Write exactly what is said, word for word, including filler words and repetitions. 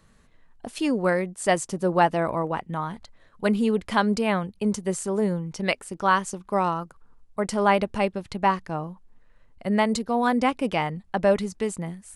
A few words as to the weather or what not, when he would come down into the saloon to mix a glass of grog, or to light a pipe of tobacco, and then to go on deck again about his business.